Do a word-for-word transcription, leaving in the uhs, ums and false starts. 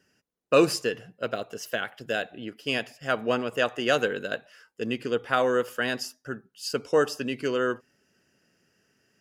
boasted about this fact that you can't have one without the other, that the nuclear power of France per- supports the nuclear